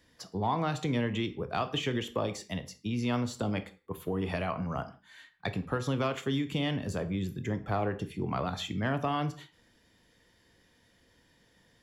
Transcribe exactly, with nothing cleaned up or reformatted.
It's long-lasting energy without the sugar spikes, and it's easy on the stomach before you head out and run. I can personally vouch for UCAN as I've used the drink powder to fuel my last few marathons.